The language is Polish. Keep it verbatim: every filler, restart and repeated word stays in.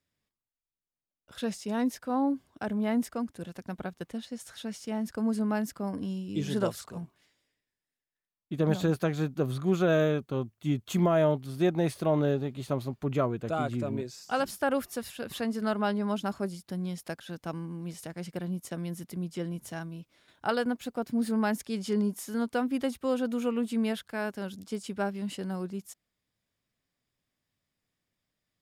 chrześcijańską, armiańską, która tak naprawdę też jest chrześcijańską, muzułmańską i, I żydowską. żydowską. I tam jeszcze no. jest tak, że to wzgórze, to ci, ci mają z jednej strony jakieś tam są podziały takie tak, dziwne. Tam jest... Ale w Starówce wszędzie normalnie można chodzić. To nie jest tak, że tam jest jakaś granica między tymi dzielnicami. Ale na przykład w muzułmańskiej dzielnicy, no tam widać było, że dużo ludzi mieszka, to dzieci bawią się na ulicy.